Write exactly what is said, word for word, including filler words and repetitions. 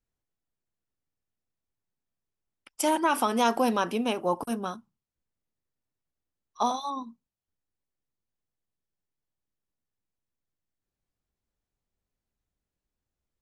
加拿大房价贵吗？比美国贵吗？哦，